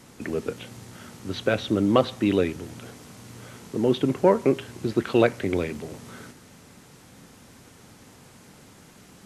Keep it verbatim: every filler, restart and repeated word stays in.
with it. The specimen must be labeled. The most important is the collecting label.